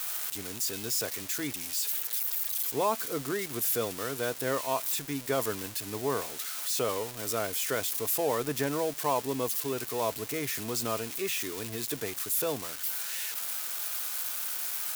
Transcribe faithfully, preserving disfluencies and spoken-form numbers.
arguments in the Second Treatise. Locke agreed with Filmer that there ought to be government in the world. So, as I have stressed before, the general problem of political obligation was not an issue in his debate with Filmer.